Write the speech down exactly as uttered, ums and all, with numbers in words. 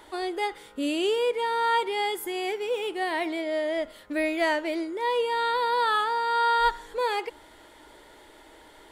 ஈரார செவிகளில் விழவில்லையா